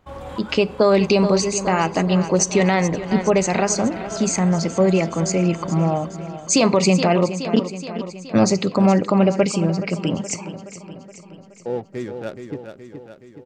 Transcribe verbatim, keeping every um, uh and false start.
y que todo el tiempo se está también cuestionando y por esa razón quizá no se podría concebir como cien por ciento algo. No sé tú cómo, cómo lo percibes o qué opinas. Ok, o sea,